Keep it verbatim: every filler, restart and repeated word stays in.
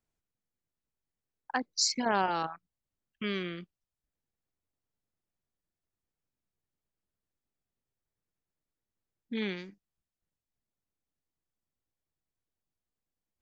अच्छा। हम्म। हम्म।